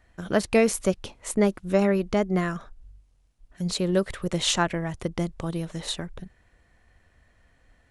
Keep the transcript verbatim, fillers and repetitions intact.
That ghost stick, snake very dead now. And she looked with a shudder at the dead body of the serpent.